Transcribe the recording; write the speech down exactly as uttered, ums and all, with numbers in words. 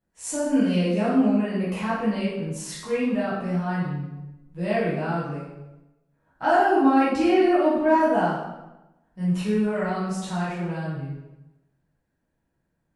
Suddenly a young woman in a cap and apron screamed out behind him, very loudly, "Oh, my dear little brother!" and threw her arms tight around him.